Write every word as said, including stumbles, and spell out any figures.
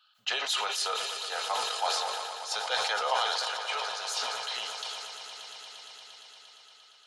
James Watson, qui a vingt-trois ans, s'attaque alors à la structure des acides nucléiques.